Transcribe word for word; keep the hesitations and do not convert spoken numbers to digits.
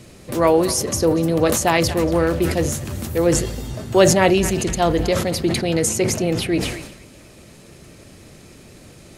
rows, so we knew what size we were, because there was was not easy to tell the difference between a sixty and three.